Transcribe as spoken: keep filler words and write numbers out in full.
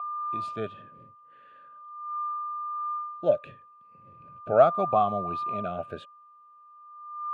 is that, look, Barack Obama was in office